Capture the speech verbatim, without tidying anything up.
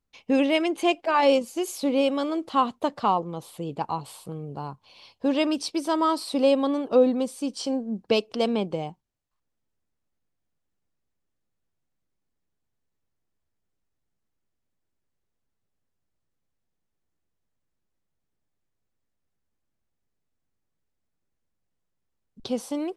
Hürrem'in tek gayesi Süleyman'ın tahta kalmasıydı aslında. Hürrem hiçbir zaman Süleyman'ın ölmesi için beklemedi. Kesinlikle